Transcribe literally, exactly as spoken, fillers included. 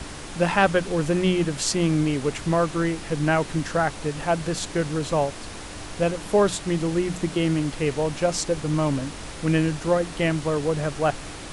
The habit or the need of seeing me which Marguerite had now contracted had this good result, that it forced me to leave the gaming table just at the moment when an adroit gambler would have left